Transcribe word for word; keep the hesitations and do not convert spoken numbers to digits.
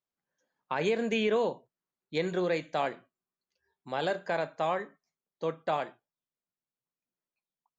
அயர்ந்தீரோ? என்றுரைத்தாள். மலர்க்கரத்தாள் தொட்டாள்.